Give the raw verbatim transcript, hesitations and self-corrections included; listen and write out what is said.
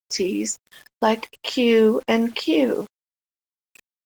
like Q and Q.